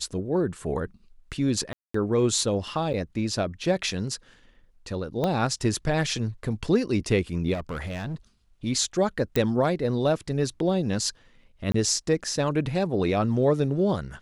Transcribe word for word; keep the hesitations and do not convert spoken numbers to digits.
the word for it, Pugh's anger rose so high at these objections, till at last, his passion completely taking the upper hand, he struck at them right and left in his blindness, and his stick sounded heavily on more than one.